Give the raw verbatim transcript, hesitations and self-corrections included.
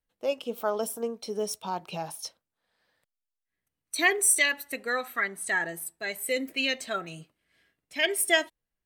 Thank you for listening to this podcast. ten Steps to Girlfriend Status by Cynthia Toney. ten Steps